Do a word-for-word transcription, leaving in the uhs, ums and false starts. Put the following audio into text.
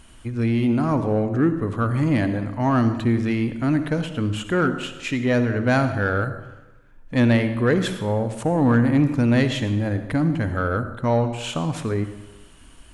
The novel droop of her hand and arm to the unaccustomed skirts she gathered about her, and a graceful forward inclination that had come to her, called softly,